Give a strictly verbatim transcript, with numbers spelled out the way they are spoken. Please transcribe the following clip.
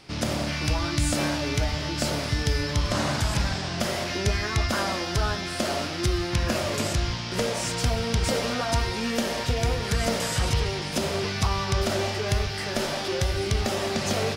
Once I ran to you, now I'll run from you. This tainted love you gave it, I gave you all a girl could give you. Take